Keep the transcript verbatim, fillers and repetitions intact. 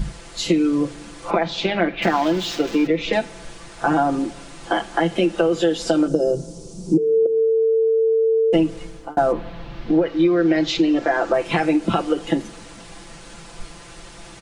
to question or challenge the leadership. Um, I think those are some of the, I think uh, what you were mentioning about like having public